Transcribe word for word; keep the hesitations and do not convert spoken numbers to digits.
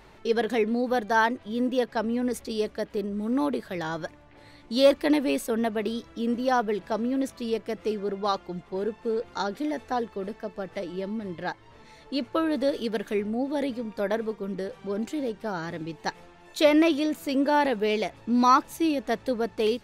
இவர்கள் மூவர்தான் இந்திய கம்யூனிஸ்ட் இயக்கத்தின் முன்னோடிகளாவர். ஏற்கனவே சொன்னபடி இந்தியாவில் கம்யூனிஸ்ட் இயக்கத்தை உருவாக்கும் பொறுப்பு அகிலத்தால் கொடுக்கப்பட்ட எம் என்றார். இப்பொழுது இவர்கள் மூவரையும் தொடர்பு கொண்டு ஒன்றிணைக்க ஆரம்பித்தார். சென்னையில் சிங்காரவேலர் மார்க்சிய தத்துவத்தை